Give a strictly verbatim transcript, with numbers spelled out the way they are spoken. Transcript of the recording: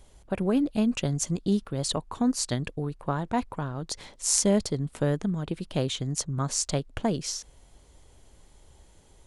But when entrance and egress are constant or required by crowds, certain further modifications must take place.